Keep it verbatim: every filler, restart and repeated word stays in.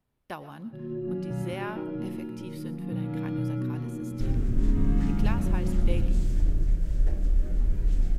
dauern und die sehr effektiv sind für dein kraniosakrales System. Die Class heißt Daily.